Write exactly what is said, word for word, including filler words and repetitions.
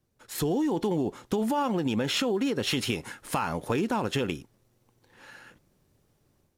所有动物都忘了你们狩猎的事情，返回到了这里。